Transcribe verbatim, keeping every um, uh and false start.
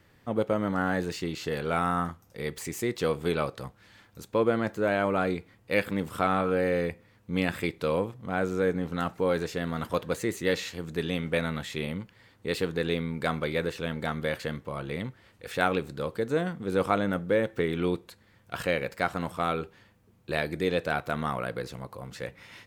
הרבה פעמים היה איזושהי שאלה אה, בסיסית שהובילה אותו. אז פה באמת זה היה אולי איך נבחר אה, מי הכי טוב, ואז נבנה פה איזה שהם הנחות בסיס. יש הבדלים בין אנשים, יש הבדלים גם בידע שלהם, גם באיך שהם פועלים. אפשר לבדוק את זה, וזה יוכל לנבא פעילות אחרת. ככה נוכל להגדיל את ההתאמה אולי באיזשהו מקום,